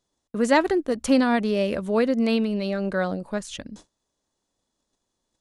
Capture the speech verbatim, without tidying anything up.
It was evident that Thénardier avoided naming the young girl in question.